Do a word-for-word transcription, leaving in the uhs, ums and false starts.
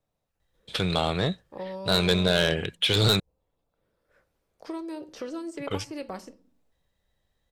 깊은 마음에 나는 어, 맨날 줄 서는 그러면 줄 서는 집이 걸 확실히 맛있,